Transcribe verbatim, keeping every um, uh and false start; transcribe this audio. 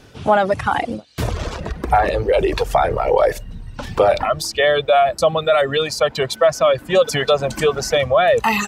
one of a kind. I am ready to find my wife. But I'm scared that someone that I really start to express how I feel to doesn't feel the same way. I have